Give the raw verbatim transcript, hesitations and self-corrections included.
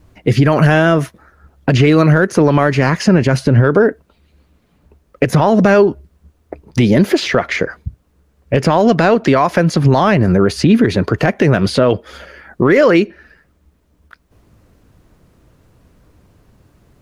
If you don't have a Jalen Hurts, a Lamar Jackson, a Justin Herbert, it's all about the infrastructure. It's all about the offensive line and the receivers and protecting them. So really,